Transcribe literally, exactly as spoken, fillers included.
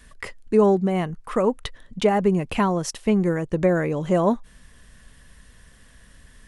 the old man croaked, jabbing a calloused finger at the burial hill.